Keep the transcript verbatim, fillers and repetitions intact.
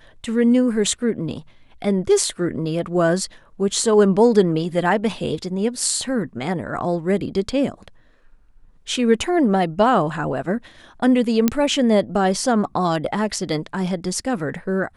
to renew her scrutiny, and this scrutiny it was which so emboldened me that I behaved in the absurd manner already detailed. She returned my bow, however, under the impression that by some odd accident I had discovered her